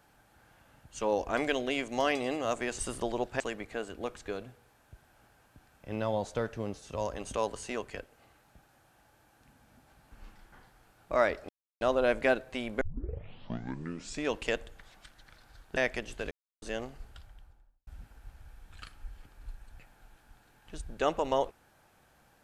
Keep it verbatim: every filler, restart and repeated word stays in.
So I'm going to leave mine in. Obviously, this is the little pack because it looks good. And now I'll start to install install the seal kit. All right. Now that I've got the new seal kit package that it goes in, just dump them out